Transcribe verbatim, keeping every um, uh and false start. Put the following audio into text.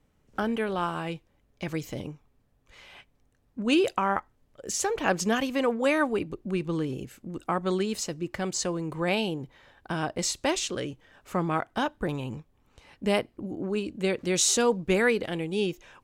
underlie everything. We are sometimes not even aware we we believe. Our beliefs have become so ingrained, uh, especially from our upbringing, that we they're, they're so buried underneath,